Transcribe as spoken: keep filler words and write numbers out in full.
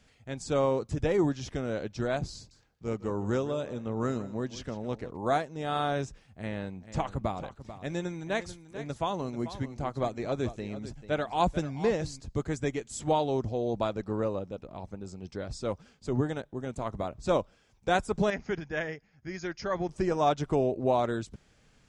And so today we're just going to address the gorilla in the room. We're just going to look it right in the eyes and talk about it. And then in the next, in the following weeks, we can talk about the other themes that are often missed because they get swallowed whole by the gorilla that often isn't addressed. So, so we're gonna we're gonna talk about it. So that's the plan for today. These are troubled theological waters.